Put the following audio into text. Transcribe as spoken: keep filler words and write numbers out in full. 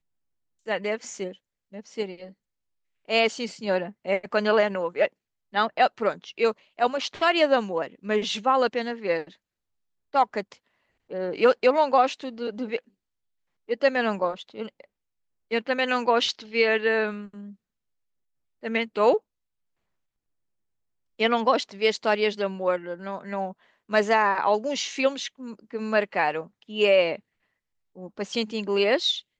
Ah, deve ser. Deve ser ele. É, sim, senhora. É quando ele é novo. É- não, é, pronto. Eu, é uma história de amor, mas vale a pena ver. Toca-te. Eh, eu, eu não gosto de, de ver. Eu também não gosto. Eu, eu também não gosto de ver. hum, também estou. Eu não gosto de ver histórias de amor. Não, não, mas há alguns filmes que, me que me marcaram, que é O Paciente Inglês